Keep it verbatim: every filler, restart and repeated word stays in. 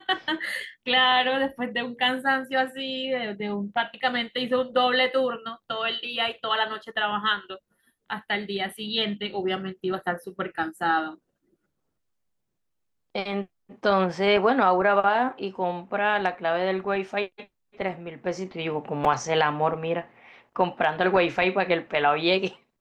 Claro, después de un cansancio así, de, de un prácticamente hizo un doble turno todo el día y toda la noche trabajando, hasta el día siguiente, obviamente iba a estar súper cansado. Entonces, bueno, Aura va y compra la clave del Wi-Fi, tres mil pesitos. Y digo, ¿cómo hace el amor? Mira, comprando el Wi-Fi para que el pelado llegue.